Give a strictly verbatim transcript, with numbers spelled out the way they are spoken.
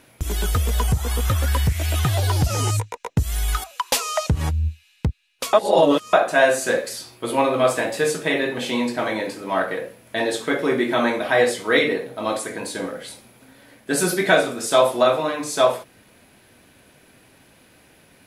Taz six was one of the most anticipated machines coming into the market and is quickly becoming the highest rated amongst the consumers. This is because of the self-leveling, self